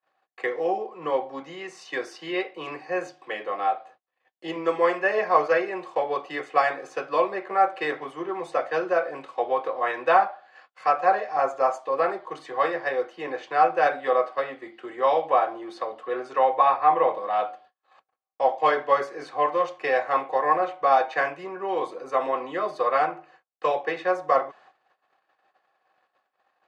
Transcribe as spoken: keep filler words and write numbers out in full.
که او نابودی سیاسی این حزب می‌داند. این نماینده حوزه انتخاباتی فلاین استدلال می‌کند که حضور مستقل در انتخابات آینده خطر از دست دادن کرسی‌های حیاتی نشنل در ایالت‌های ویکتوریا و نیو ساوت ولز را به همراه دارد. آقای بایس اظهار داشت که همکارانش به چندین روز زمان نیاز دارند تا پیش از برگزاری